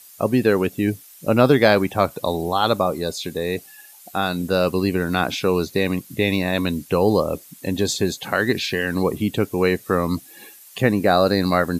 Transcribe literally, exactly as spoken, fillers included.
I'll be there with you. Another guy we talked a lot about yesterday on the Believe It or Not show was Danny, Danny Amendola and just his target share and what he took away from Kenny Golladay and Marvin